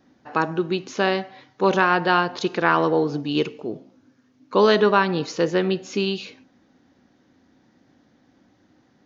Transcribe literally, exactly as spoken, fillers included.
Pardubice pořádá třikrálovou sbírku. Koledování v Sezemicích